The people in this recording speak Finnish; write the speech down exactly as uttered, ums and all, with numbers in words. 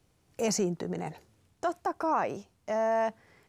esiintyminen? Totta kai.